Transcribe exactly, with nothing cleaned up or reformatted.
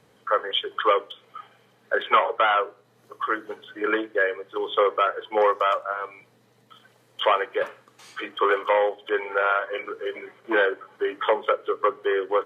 Premiership clubs. It's not about recruitment to the elite game. It's also about. It's more about um, trying to get people involved in, uh, in, in you know, the concept of rugby,